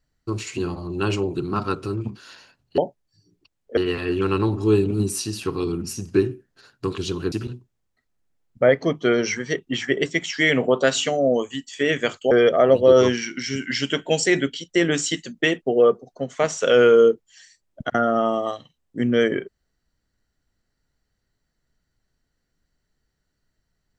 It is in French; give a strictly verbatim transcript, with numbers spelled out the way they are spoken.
Donc, je suis un agent de marathon Bon. et euh, il y en a nombreux émis ici sur euh, le site B. Donc, j'aimerais bien. Bah écoute, euh, je vais, je vais effectuer une rotation vite fait vers toi. Euh, alors, euh, D'accord. je, je- je te conseille de quitter le site B pour, euh, pour qu'on fasse euh, un- une,